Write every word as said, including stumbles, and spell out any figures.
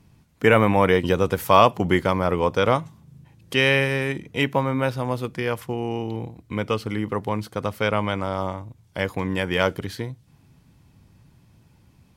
Πήραμε μόρια για τα τεφά που μπήκαμε αργότερα και είπαμε μέσα μας ότι αφού με τόσο λίγη προπόνηση καταφέραμε να έχουμε μια διάκριση,